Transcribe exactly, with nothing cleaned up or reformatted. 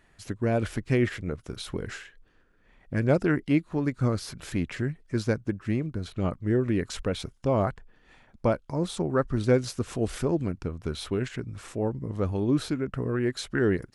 is the gratification of this wish. Another equally constant feature is that the dream does not merely express a thought, but also represents the fulfillment of this wish in the form of a hallucinatory experience.